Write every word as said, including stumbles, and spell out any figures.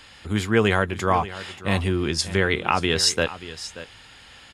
who's really hard to draw, really hard to draw and who is and very, who is obvious, very that obvious that